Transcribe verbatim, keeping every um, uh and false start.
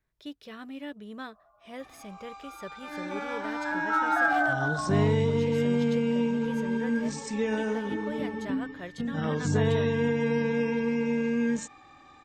कि क्या मेरा बीमा हेल्थ सेंटर के सभी ज़रूरी इलाज कवर कर सकेगा? मुझे सुनिश्चित करने की ज़रूरत है कि कहीं कोई अनचाहा खर्च ना उठाना पड़ जाए।